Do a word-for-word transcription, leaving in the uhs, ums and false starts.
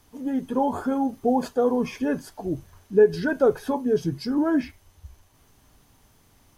w niej trochę po staroświecku, lecz że tak sobie życzyłeś?